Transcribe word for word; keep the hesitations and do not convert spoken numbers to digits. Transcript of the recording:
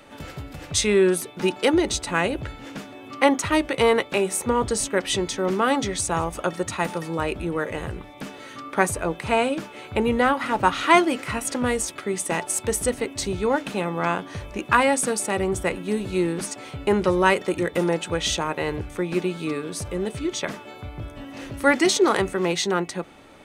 Choose the image type and type in a small description to remind yourself of the type of light you were in. Press OK, and you now have a highly customized preset specific to your camera, the I S O settings that you used in the light that your image was shot in for you to use in the future. For additional information on Topo